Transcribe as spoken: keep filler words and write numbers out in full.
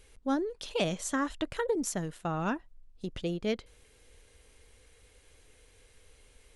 One kiss after coming so far, he pleaded.